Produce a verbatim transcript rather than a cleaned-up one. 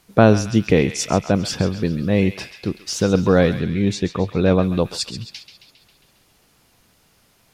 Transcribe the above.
past decades attempts have been made to celebrate the music of Lewandowski.